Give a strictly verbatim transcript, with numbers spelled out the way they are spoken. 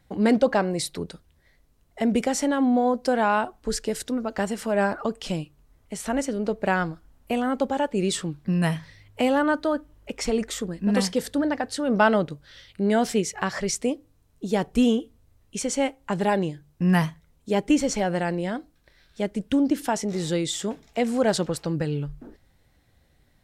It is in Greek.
Μεν το κάνεις τούτο. Εμπήκα σε ένα μότ τώρα που σκέφτομαι κάθε φορά, οκ, okay, αισθάνεσαι το πράγμα. Έλα να το παρατηρήσουμε. Ναι. Έλα να το εξελίξουμε. Ναι. Να το σκεφτούμε, να κάτσουμε πάνω του. Νιώθεις άχρηστη γιατί είσαι σε αδράνεια. Ναι. Γιατί είσαι σε αδράνεια, γιατί τούν τη φάση της ζωής σου έβουρας όπως τον μπέλο.